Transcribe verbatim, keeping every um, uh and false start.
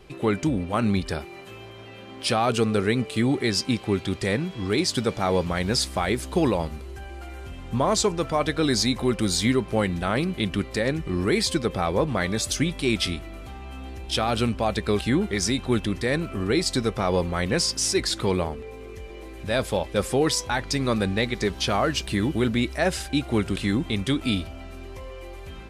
equal to one meter. Charge on the ring Q is equal to ten raised to the power minus five coulomb. Mass of the particle is equal to zero point nine into ten raised to the power minus three kilograms. Charge on particle Q is equal to ten raised to the power minus six coulomb. Therefore, the force acting on the negative charge Q will be F equal to Q into E.